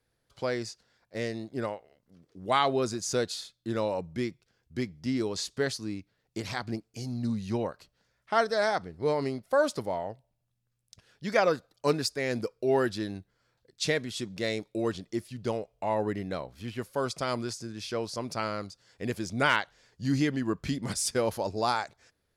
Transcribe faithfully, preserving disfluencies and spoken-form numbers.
place, and you know, why was it such, you know, a big big deal, especially it happening in New York? How did that happen? Well, I mean, first of all, you got to understand the origin, championship game origin, if you don't already know. If it's your first time listening to the show sometimes, and if it's not, you hear me repeat myself a lot.